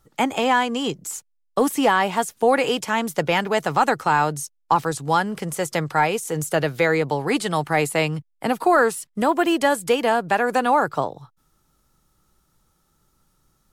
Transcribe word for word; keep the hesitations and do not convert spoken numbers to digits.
and A I needs. O C I has four to eight times the bandwidth of other clouds, offers one consistent price instead of variable regional pricing, and of course, nobody does data better than Oracle.